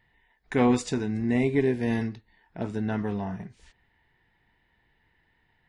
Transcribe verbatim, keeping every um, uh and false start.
goes to the negative end of the number line.